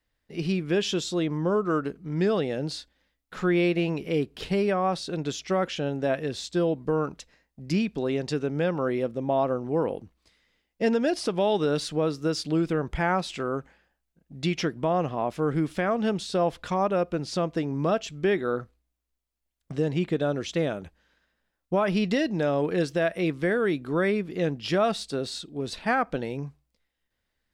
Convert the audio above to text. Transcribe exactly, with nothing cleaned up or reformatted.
He viciously murdered millions, creating a chaos and destruction that is still burnt deeply into the memory of the modern world. In the midst of all this was this Lutheran pastor, Dietrich Bonhoeffer, who found himself caught up in something much bigger than he could understand. What he did know is that a very grave injustice was happening,